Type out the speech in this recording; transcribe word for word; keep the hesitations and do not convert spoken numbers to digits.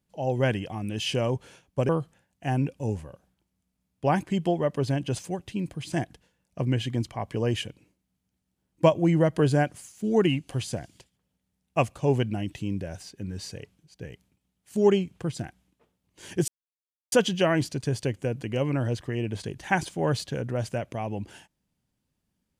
already on this show, but over and over. Black people represent just fourteen percent of Michigan's population, but we represent forty percent of COVID nineteen deaths in this state. forty percent. It's such a jarring statistic that the governor has created a state task force to address that problem.